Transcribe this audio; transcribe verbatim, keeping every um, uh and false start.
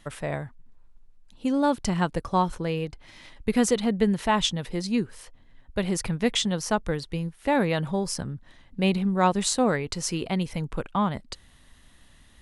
warfare. He loved to have the cloth laid, because it had been the fashion of his youth, but his conviction of suppers being very unwholesome made him rather sorry to see anything put on it.